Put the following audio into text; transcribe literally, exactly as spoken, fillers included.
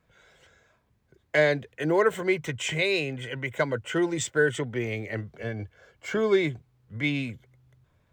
And in order for me to change and become a truly spiritual being and and truly be